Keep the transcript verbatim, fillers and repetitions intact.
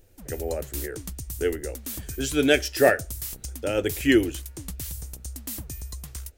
I'm going to watch from here. There we go. This is the next chart. Uh, the Qs.